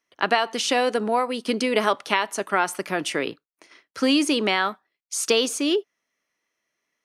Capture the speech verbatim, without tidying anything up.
about the show, the more we can do to help cats across the country. Please email Stacy